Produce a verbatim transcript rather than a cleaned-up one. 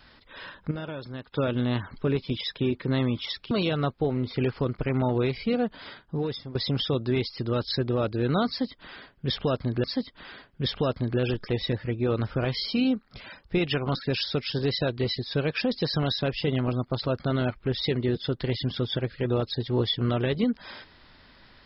на разные актуальные политические и экономические. Я напомню, телефон прямого эфира восемь восемьсот двести двадцать два двенадцать, бесплатный для, бесплатный для жителей всех регионов России. Пейджер в Москве шестьсот шестьдесят десять сорок шесть. СМС-сообщение можно послать на номер плюс семь девятьсот три семьсот сорок три двадцать восемь ноль один.